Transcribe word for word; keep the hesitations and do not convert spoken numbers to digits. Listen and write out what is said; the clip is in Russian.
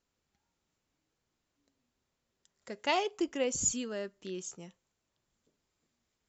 какая ты красивая песня